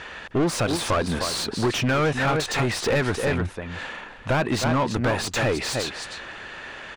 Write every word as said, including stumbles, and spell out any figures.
All satisfiedness, which knoweth how to taste everything, that is not the best taste.